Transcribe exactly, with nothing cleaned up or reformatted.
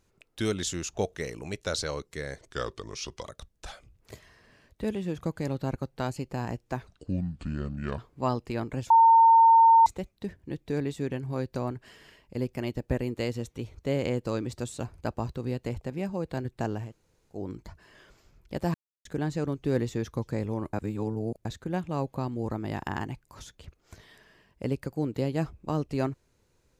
Työllisyyskokeilu, mitä se oikein käytännössä tarkoittaa? Työllisyyskokeilu tarkoittaa sitä, että kuntien ja valtion resurssit nyt työllisyyden hoitoon, eli niitä perinteisesti T E-toimistossa tapahtuvia tehtäviä hoitaa nyt tällä hetkellä kunta. Ja tähän Jyväskylän seudun työllisyyskokeiluun juluu Jyväskylä, Laukaa, Muurame ja Äänekoski. Eli kuntien ja valtion